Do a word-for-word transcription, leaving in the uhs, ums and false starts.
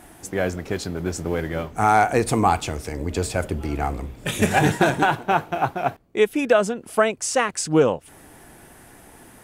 It's the guys in the kitchen that this is the way to go. Uh, it's a macho thing. We just have to beat on them. If he doesn't, Frank Sachs will.